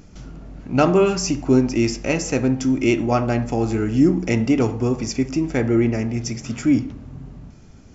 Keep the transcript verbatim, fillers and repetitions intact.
Number sequence IS S seven two eight one nine four Zero U and Date of birth IS fifteen February nineteen sixty three